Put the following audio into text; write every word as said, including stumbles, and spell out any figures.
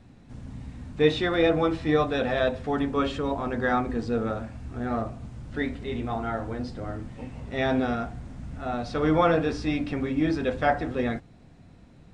This year we had one field that had forty bushel on the ground because of a, you know, a freak eighty mile an hour windstorm. And uh, uh, so we wanted to see, can we use it effectively on